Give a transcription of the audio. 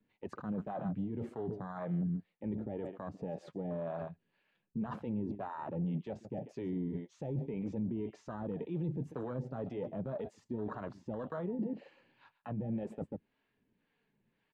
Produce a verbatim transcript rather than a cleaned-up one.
It's kind of that beautiful time in the creative process where nothing is bad and you just get to say things and be excited. Even if it's the worst idea ever, it's still kind of celebrated. And then there's the